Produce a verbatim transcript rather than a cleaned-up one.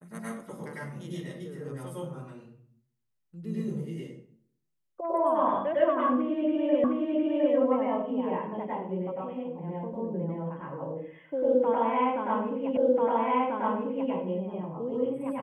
จากประสบการณ์พี่เนี่ยพี่เจอแมวส้มมันมันดื้อไหมพี่ก็ด้วยความที่พี่พี่พี่รู้ว่าแมวพี่อ่ะมันจัดอยู่ในประเภทของแมวส้มหรือแมวขาวคือตอนแรกตอนที่พี่คือตอนแรกตอนที่พี่อยากเลี้ยงแมวอ่ะอุ้ย